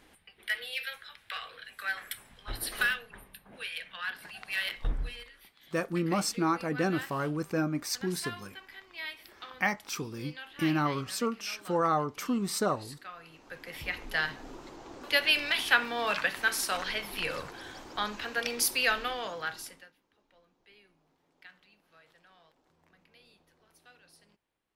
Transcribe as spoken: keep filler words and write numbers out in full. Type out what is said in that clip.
Da ni fel pobl yn gweld lot fawr fwy o arddriwiau o wyrdd. That we must not identify with them exclusively. Actually, in our search for our true selves, Dio ddim mella mor berthnasol heddiw, ond pan da ni'n sbio nôl ar sut oedd pobl yn byw ganrifoedd yn ôl, mae'n gwneud lot fawr o syniad.